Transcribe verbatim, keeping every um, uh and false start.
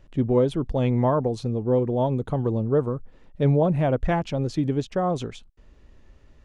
Two boys were playing marbles in the road along the Cumberland River, and one had a patch on the seat of his trousers.